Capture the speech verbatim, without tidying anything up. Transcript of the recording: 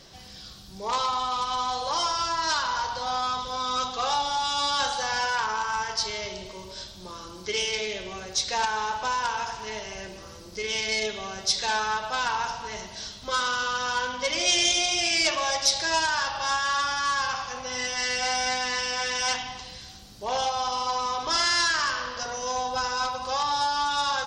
Молодому козаченьку мандрівочка пахне, мандрівочка пахне, мандрівочка пахне.